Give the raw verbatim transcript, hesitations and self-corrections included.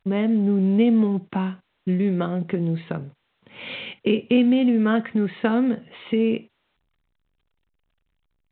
même nous n'aimons pas l'humain que nous sommes. Et aimer l'humain que nous sommes, c'est